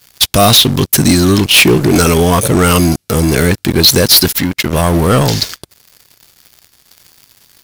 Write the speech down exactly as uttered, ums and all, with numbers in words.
it's possible to these little children that are walking around on the earth, because that's the future of our world.